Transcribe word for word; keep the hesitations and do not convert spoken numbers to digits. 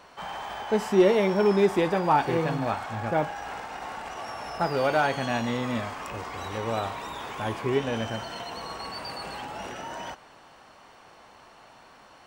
ไปเสียเองครับลูกนี้เสียจังหวะเองจังหวะนะครับถ้าเผื่อว่าได้คะแนนนี้เนี่ยโอ้โหเรียกว่าใจชื้นเลยนะครับ